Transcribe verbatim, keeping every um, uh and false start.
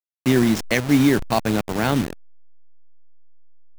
theories every year popping up around this.